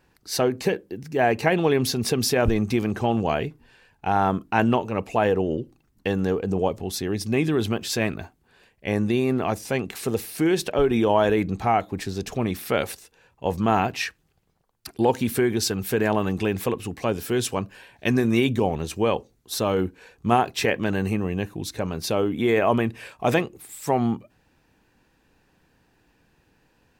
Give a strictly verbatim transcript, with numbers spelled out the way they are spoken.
So uh, Kane Williamson, Tim Southee and Devon Conway um, are not going to play at all in the in the white ball series. Neither is Mitch Santner. And then I think for the first O D I at Eden Park, which is the twenty-fifth of March, Lockie Ferguson, Finn Allen and Glenn Phillips will play the first one, and then the Egon as well. So Mark Chapman and Henry Nichols come in. So, yeah, I mean, I think from